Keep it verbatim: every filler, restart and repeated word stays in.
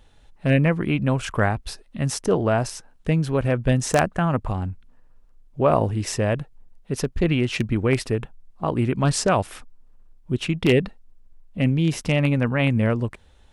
and I never eat no scraps, and still less things what have been sat down upon. Well, he said, it's a pity it should be wasted. I'll eat it myself. Which he did, and me standing in the rain there looking.